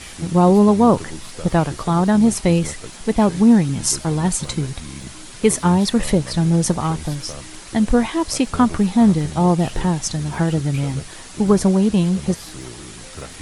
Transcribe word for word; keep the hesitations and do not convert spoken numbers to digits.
Raoul awoke, without a cloud on his face, without weariness or lassitude. His eyes were fixed on those of Athos, and perhaps he comprehended all that passed in the heart of the man who was awaiting his